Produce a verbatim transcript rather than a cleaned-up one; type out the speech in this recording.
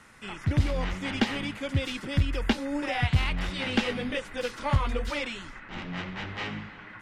New York City gritty committee, pity the fool that act shitty in the midst of the calm, the witty.